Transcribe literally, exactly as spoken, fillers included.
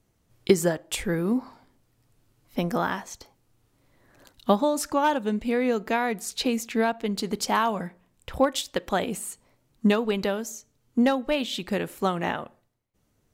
Is that true? Fingal asked. A whole squad of Imperial guards chased her up into the tower, torched the place. No windows, no way she could have flown out.